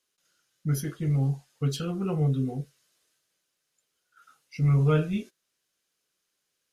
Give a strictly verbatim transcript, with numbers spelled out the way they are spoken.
Monsieur Clément, retirez-vous l'amendement ? Je me rallie